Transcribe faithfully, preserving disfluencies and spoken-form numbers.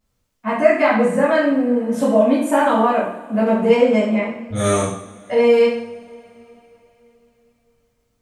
هترجع بالزمن سبعمية سنة ورا، ده مبدئيا يعني. اه. آه،